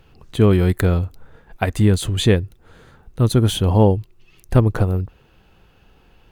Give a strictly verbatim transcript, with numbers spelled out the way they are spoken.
就有一个 idea 出现。那这个时候他们可能